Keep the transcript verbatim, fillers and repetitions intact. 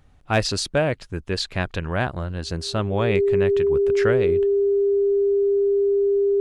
I suspect that this Captain Ratlin is in some way connected with the trade.